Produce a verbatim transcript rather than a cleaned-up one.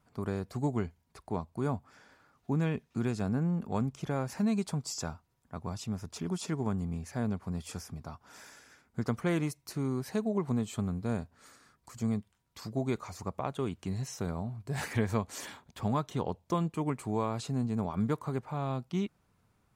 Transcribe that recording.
노래 두 곡을 듣고 왔고요. 오늘 의뢰자는 원키라 새내기 청취자라고 하시면서 칠구칠구 번님이 사연을 보내주셨습니다. 일단 플레이리스트 세 곡을 보내주셨는데 그중에 두 곡의 가수가 빠져 있긴 했어요. 네, 그래서 정확히 어떤 쪽을 좋아하시는지는 완벽하게 파악이